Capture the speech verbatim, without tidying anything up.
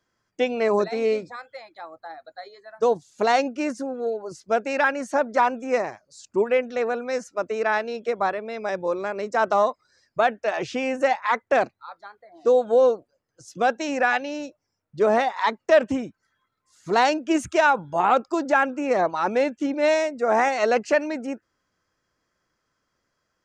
Acting नहीं होती। जानते हैं क्या होता है, बताइए जरा। तो फ्लाइंग किस स्मृति ईरानी सब जानती है। स्टूडेंट लेवल में स्मृति ईरानी के बारे में मैं बोलना नहीं चाहता हूँ, but she is a actor, आप जानते हैं। तो वो स्मृति ईरानी जो है एक्टर थी। फ्लाइंग किस क्या बहुत कुछ जानती है। अमेठी में जो है इलेक्शन में जीत